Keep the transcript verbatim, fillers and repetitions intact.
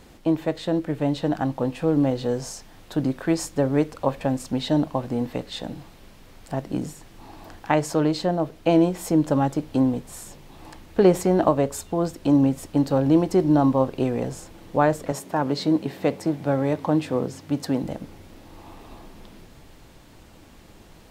infection prevention and control measures to decrease the rate of transmission of the infection. That is, isolation of any symptomatic inmates, placing of exposed inmates into a limited number of areas, whilst establishing effective barrier controls between them.